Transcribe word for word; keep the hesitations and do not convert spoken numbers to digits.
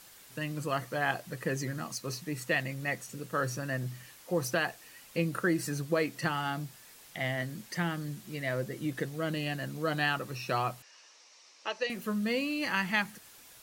things like that, because you're not supposed to be standing next to the person. And of course that increases wait time and time, you know, that you can run in and run out of a shop. I think for me, I have to